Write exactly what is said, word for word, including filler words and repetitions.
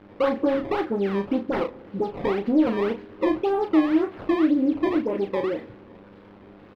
El Consejo Municipal de seis miembros está apenas jurídico y territorial.